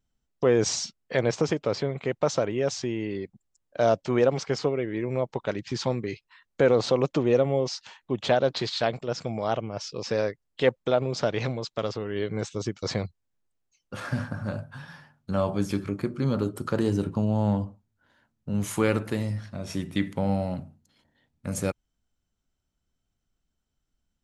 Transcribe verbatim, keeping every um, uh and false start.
Pues en esta situación, ¿qué pasaría si ah, tuviéramos que sobrevivir un apocalipsis zombie, pero solo tuviéramos cucharas y chanclas como armas? O sea, ¿qué plan usaríamos para sobrevivir en esta situación? No, pues yo creo que primero tocaría hacer como un fuerte, así tipo